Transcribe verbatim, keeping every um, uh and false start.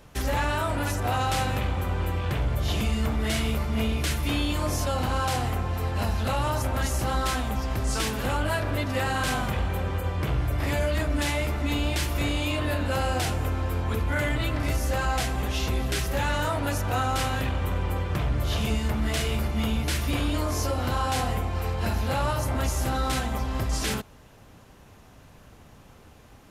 Down a spot, you make me feel so high. I've lost my signs, so don't let me down. Girl, you make me feel alive with burning desire. Shivers down my spine. You make me feel so high. I've lost my signs.